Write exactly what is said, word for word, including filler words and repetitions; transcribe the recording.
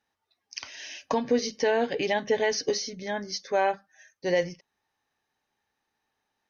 Compositeur, il intéresse aussi bien l'histoire de la littérature